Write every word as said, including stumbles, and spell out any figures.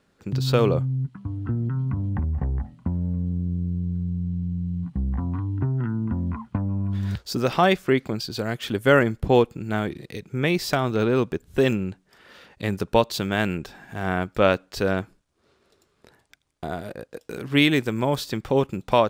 and the solo. So the high frequencies are actually very important. Now, it may sound a little bit thin in the bottom end, uh, but uh, uh, really the most important part